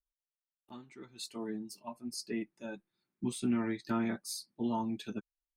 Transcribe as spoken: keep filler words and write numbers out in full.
Andhra historians often state that Musunuri Nayaks belonged to the